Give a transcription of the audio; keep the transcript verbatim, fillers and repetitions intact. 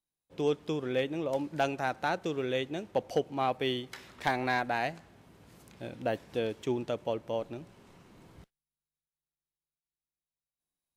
ตัวตัวเล็กนั่งเราดังท่าตาตัวเล็กนั่งปบผุบมาปีคางนาได้ได้จูนตะปอลปอดนั่ง